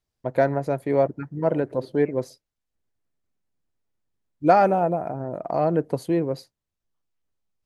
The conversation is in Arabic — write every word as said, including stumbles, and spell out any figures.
مكان مثلا فيه ورد احمر للتصوير بس. لا لا لا، اه آه، للتصوير بس.